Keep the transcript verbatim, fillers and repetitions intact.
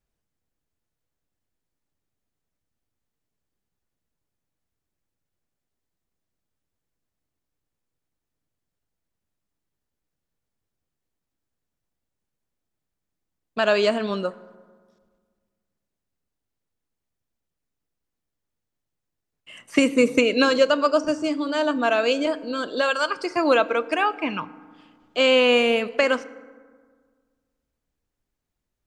Maravillas del mundo. Sí, sí, sí. No, yo tampoco sé si es una de las maravillas. No, la verdad no estoy segura, pero creo que no. Eh, pero